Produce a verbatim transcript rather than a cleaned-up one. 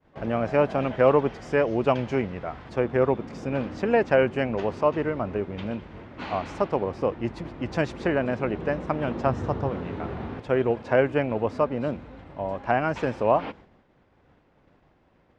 안녕하세요. 저는 베어로보틱스의 오정주입니다. 저희 베어로보틱스는 실내 자율주행 로봇 서비를 만들고 있는 스타트업으로서 이천십칠 년에 설립된 삼 년차 스타트업입니다. 저희 로, 자율주행 로봇 서비는 어, 다양한 센서와